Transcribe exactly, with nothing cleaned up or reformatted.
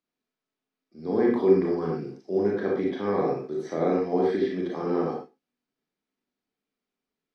Neugründungen ohne Kapital bezahlen häufig mit einer